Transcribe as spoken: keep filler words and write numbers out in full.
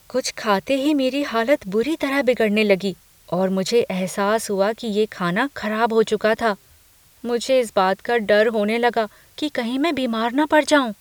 कुछ खाते ही मेरी हालत बुरी तरह बिगड़ने लगी और मुझे एहसास हुआ कि ये खाना खराब हो चुका था। मुझे इस बात का डर होने लगा कि कहीं मैं बीमार न पड़ जाऊँ।